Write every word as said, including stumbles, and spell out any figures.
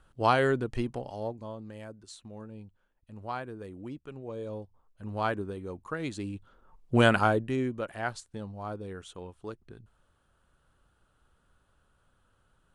Why are the people all gone mad this morning? And why do they weep and wail? And why do they go crazy? When I do but ask them why they are so afflicted.